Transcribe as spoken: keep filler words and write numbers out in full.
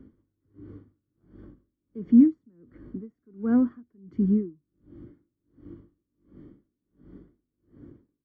If you smoke, this could well happen to you.